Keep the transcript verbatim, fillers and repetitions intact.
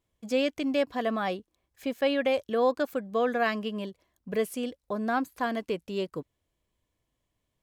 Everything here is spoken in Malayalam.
വിജയത്തിന്റെ ഫലമായി ഫിഫയുടെ ലോക ഫുട്ബോൾ റാങ്കിങ്ങിൽ ബ്രസീൽ ഒന്നാം സ്ഥാനത്തെത്തിയേക്കും.